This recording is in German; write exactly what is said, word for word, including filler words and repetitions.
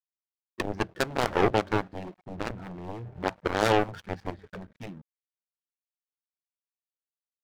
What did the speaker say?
Im September eroberte die Qing-Armee nach Beeilung schließlich Anqing.